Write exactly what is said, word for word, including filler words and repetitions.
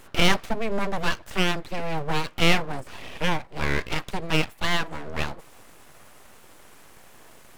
I have to remember that time period where it was hot, where I could make fire real